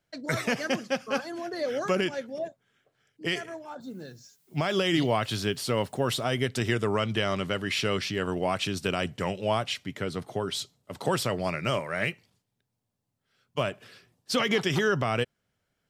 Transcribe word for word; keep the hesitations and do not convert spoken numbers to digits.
Like, what? Like, everyone's crying one day at work. But it, like, what? It, never watching this. My lady watches it, so of course I get to hear the rundown of every show she ever watches that I don't watch because of course, of course I want to know, right? But so I get to hear about it.